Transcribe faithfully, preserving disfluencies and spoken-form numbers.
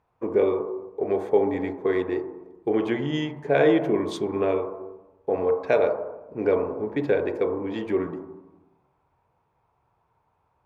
gal omo fawndiri koyɗe omo jogii kayitol surnal omo tara ngam humpitaade kabaruuji jolɗi.